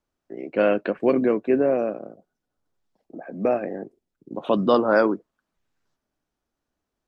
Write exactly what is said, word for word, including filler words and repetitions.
يعني ك- كفرجة وكده بحبها يعني، بفضلها أوي.